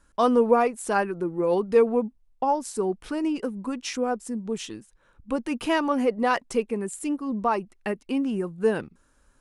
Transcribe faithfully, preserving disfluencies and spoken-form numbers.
On the right side of the road there were also plenty of good shrubs and bushes, but the camel had not taken a single bite at any of them.